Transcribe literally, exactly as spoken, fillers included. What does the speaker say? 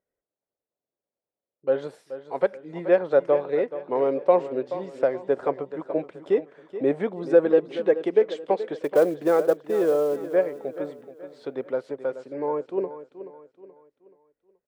Bah, je s en fait, l'hiver, j'adorerais, mais en même temps, je me dis, ça risque d'être un peu plus compliqué. Mais vu que vous avez l'habitude à Québec, je pense que c'est quand même bien adapté euh, l'hiver et qu'on peut se, se déplacer facilement et tout, non?